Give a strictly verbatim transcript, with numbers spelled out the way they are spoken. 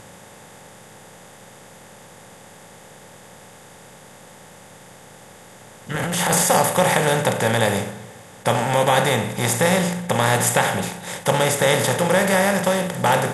مش حاسسها افكار حلوه انت بتعملها دي. طب ما بعدين يستاهل؟ طب ما هتستحمل. طب ما يستاهلش هتقوم راجع يعني؟ طيب بعد